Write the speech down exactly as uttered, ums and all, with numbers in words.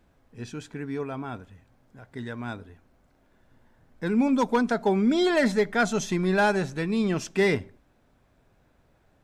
Eso escribió la madre, aquella madre. El mundo cuenta con miles de casos similares de niños que,